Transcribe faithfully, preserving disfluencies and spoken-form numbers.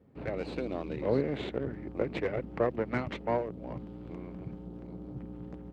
Fairly soon on these. Oh, yes, sir. You betcha. I'd probably mount smaller than one.